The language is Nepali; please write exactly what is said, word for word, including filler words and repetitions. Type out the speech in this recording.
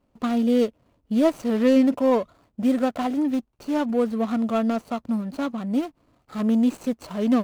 तपाईँले यस ऋणको दीर्घकालीन वित्तीय बोझ वहन गर्न सक्नुहुन्छ भन्ने हामी निश्चित छैनौँ।